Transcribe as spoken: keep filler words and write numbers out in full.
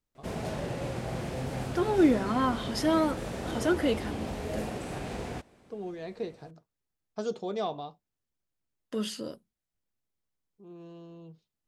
动物园啊，好像好像可以看到。对，动物园可以看到。它是鸵鸟吗？不是。嗯，